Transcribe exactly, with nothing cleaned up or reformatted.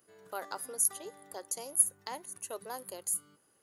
for upholstery, curtains and throw blankets.